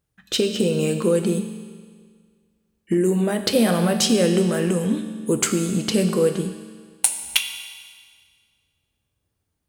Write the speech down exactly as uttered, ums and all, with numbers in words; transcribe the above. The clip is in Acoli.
tye ki i nge godi lum matino ma tye alum alum otwi ite godi.